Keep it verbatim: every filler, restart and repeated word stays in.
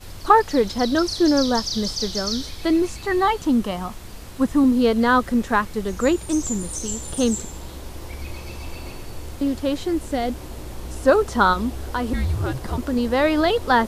Partridge had no sooner left Mister Jones than Mister Nightingale, with whom he had now contracted a great intimacy, came to salutation, said, "So, Tom, I hear you had company very late last